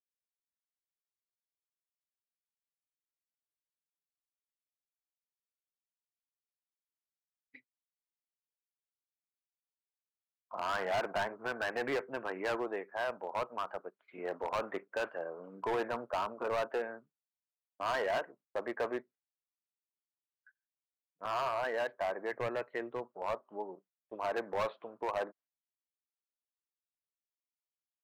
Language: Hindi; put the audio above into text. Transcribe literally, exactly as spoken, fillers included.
हाँ यार, बैंक में मैंने भी अपने भैया को देखा है, बहुत माथापच्ची है, बहुत दिक्कत है उनको, एकदम काम करवाते हैं। हाँ यार, कभी कभी। हाँ हाँ यार, टारगेट वाला खेल तो बहुत वो, तुम्हारे बॉस तुमको हर